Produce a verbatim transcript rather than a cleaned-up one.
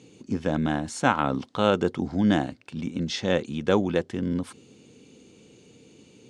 إذا ما سعى القادة هناك لإنشاء دولة